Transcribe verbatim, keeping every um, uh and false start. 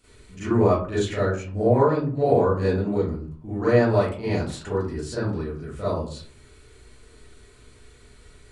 Drew Up discharged more and more men and women who ran like ants toward the assembly of their fellows.